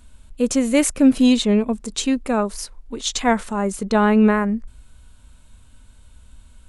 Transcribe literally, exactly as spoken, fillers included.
It is this confusion of the two gulfs which terrifies the dying man.